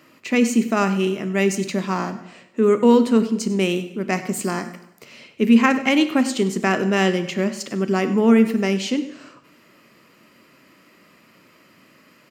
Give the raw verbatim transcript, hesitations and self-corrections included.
Tracy Fahy and Rosie Trahan, who are all talking to me, Rebecca Slack. If you have any questions about the Merlin Trust and would like more information,